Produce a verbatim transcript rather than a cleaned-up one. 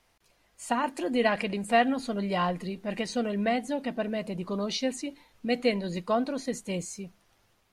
Sartre dirà che l'inferno sono gli altri perché sono il mezzo che permette di conoscersi mettendosi contro se stessi.